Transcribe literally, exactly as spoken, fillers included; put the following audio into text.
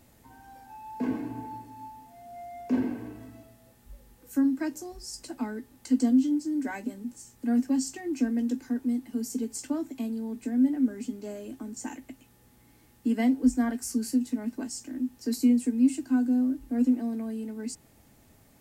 From pretzels to art to Dungeons and Dragons, the Northwestern German Department hosted its twelfth annual German Immersion Day on Saturday. The event was not exclusive to Northwestern, so students from UChicago, Northern Illinois University,